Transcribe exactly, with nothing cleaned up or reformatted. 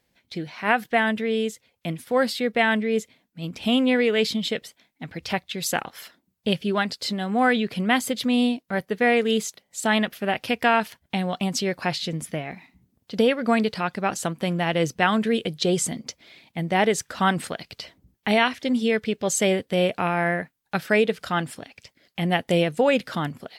to have boundaries, enforce your boundaries, maintain your relationships, and protect yourself. If you wanted to know more, you can message me, or at the very least, sign up for that kickoff, and we'll answer your questions there. Today, we're going to talk about something that is boundary adjacent, and that is conflict. I often hear people say that they are afraid of conflict and that they avoid conflict.